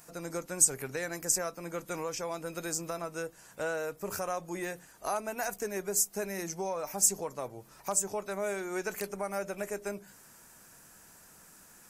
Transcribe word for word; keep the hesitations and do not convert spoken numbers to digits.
نگرتن سرکرده یعنی کسی هات نگرتن روشوان تندر زندان هذا پر خراب بويه اما نفتني بس تاني جبو حسي خورد ابو حسي خورد ما ويدر كتبان هذا نكتن